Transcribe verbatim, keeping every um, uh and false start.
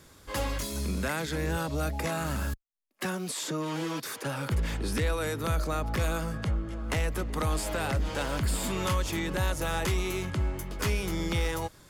Даже облака танцуют в такт. Сделай два хлопка, это просто так. С ночи до зари ты не